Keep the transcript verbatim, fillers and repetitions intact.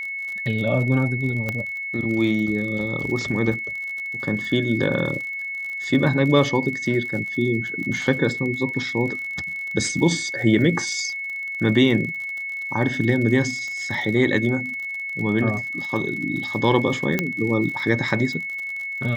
اللي اه جون قصدي جزء الغردقة. و... واسمه ايه ده، وكان في ال... في بقى هناك بقى شواطئ كتير، كان في مش, مش فاكر اسمها بالظبط الشواطئ. بس بص هي ميكس ما بين، عارف اللي هي المدينة الساحلية القديمة، وما بين اه الح- الحضارة بقى شوية اللي هو الحاجات الحديثة. اه